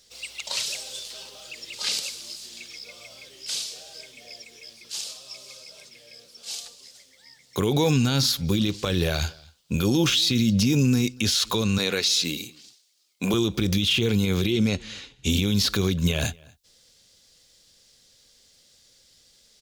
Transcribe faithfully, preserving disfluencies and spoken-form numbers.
Кругом нас были поля, глушь серединной исконной России. Было предвечернее время июньского дня.